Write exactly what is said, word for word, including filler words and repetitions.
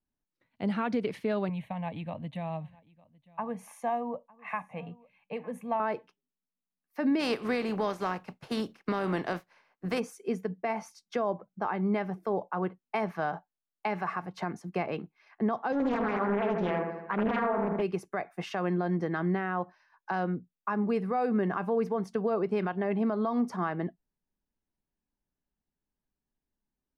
And how did it feel when you found out you got the job? I was so happy. It was like, for me, it really was like a peak moment of, this is the best job that I never thought I would ever, ever have a chance of getting. And not only am I on radio, I'm now on the biggest breakfast show in London. I'm now, um, I'm with Roman. I've always wanted to work with him. I'd known him a long time. And